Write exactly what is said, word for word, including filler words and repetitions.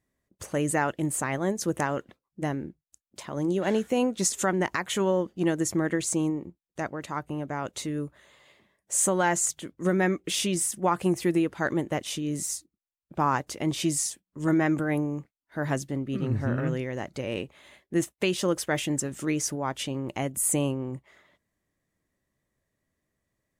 plays out in silence without them telling you anything, just from the actual, you know, this murder scene that we're talking about to Celeste. Remember, she's walking through the apartment that she's bought and she's remembering her husband beating mm-hmm. her earlier that day. The facial expressions of Reese watching Ed sing.